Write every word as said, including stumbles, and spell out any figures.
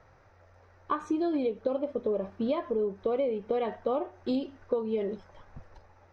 Ha sido director de fotografía, productor, editor, actor y co-guionista.